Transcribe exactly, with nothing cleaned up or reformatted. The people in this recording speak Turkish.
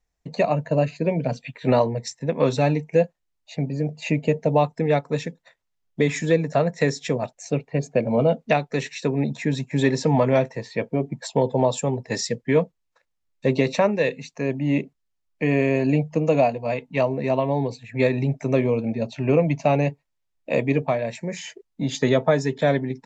Peki arkadaşlarım biraz fikrini almak istedim. Özellikle şimdi bizim şirkette baktım yaklaşık beş yüz elli tane testçi var. Sırf test elemanı. Yaklaşık işte bunun iki yüz iki yüz ellisi manuel test yapıyor. Bir kısmı otomasyonla test yapıyor. Ve geçen de işte bir e, LinkedIn'da galiba yalan, yalan olmasın. Şimdi ya LinkedIn'da gördüm diye hatırlıyorum. Bir tane e, biri paylaşmış. İşte yapay zeka ile birlikte